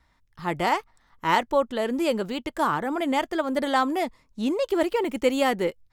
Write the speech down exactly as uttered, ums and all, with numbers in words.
அட! ஏர்போர்ட்ல இருந்து எங்க வீட்டுக்கு அரை மணி நேரத்துல வந்துடலாம்னு இன்னைக்கு வரைக்கும் எனக்கு தெரியாது.